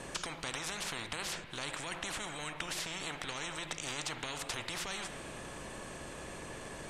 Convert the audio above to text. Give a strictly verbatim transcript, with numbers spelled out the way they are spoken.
Comparison filters, like what if you want to see employee with age above thirty-five?